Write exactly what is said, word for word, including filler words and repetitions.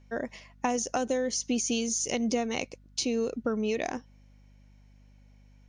as other species endemic to Bermuda.